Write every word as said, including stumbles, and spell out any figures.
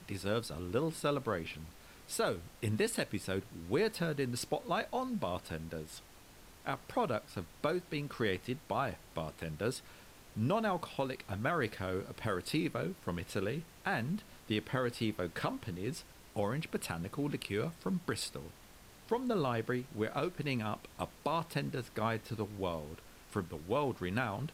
deserves a little celebration. So, in this episode, we're turning the spotlight on bartenders. Our products have both been created by bartenders, non-alcoholic Americo Aperitivo from Italy and the Aperitivo Company's Orange Botanical Liqueur from Bristol. From the library, we're opening up a bartender's guide to the world, from the world-renowned